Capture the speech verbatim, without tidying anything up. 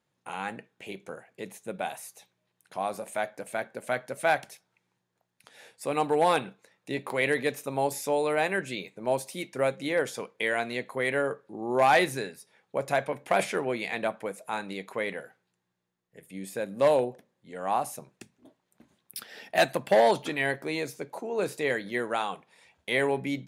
on paper. It's the best. Cause, effect, effect, effect, effect. So number one, the equator gets the most solar energy, the most heat throughout the year. So air on the equator rises. What type of pressure will you end up with on the equator? If you said low, you're awesome. At the poles, generically, is the coolest air year-round. Air will be